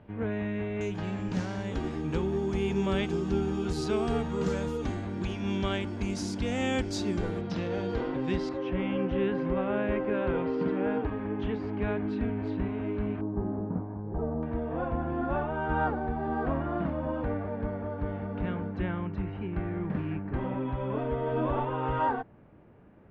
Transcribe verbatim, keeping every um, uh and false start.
Reunite. No, we might lose our breath, we might be scared to death. This change is like a step, just got to take. Count down to here we go.